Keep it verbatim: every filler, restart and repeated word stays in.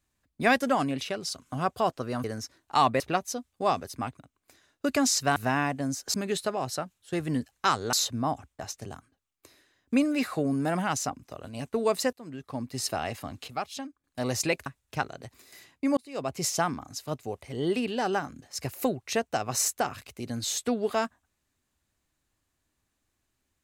Jag heter Daniel Kjellson och här pratar vi om tidens arbetsplatser och arbetsmarknad. Hur kan Sverige världens, som med Gustav Vasa, så är vi nu alla smartaste land. Min vision med de här samtalen är att oavsett om du kom till Sverige för en kvart sedan eller släkta kallade, vi måste jobba tillsammans för att vårt lilla land ska fortsätta vara starkt i den stora